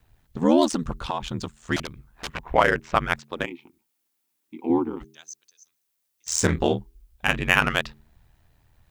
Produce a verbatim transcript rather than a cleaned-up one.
The rules and precautions of freedom have required some explanation. The order of despotism is simple and inanimate.